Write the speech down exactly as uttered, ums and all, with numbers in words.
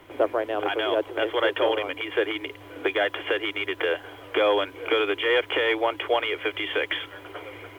stuff right now. I know. That's what I told him, and he said he the guy said he needed to go and go to the J F K one twenty at fifty-six.